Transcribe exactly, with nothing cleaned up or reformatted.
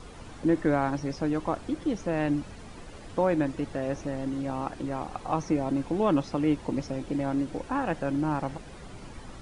nykyään siis on joka ikiseen toimenpiteeseen ja, ja asiaan niin kuin luonnossa liikkumiseenkin niin on niin kuin ääretön määrä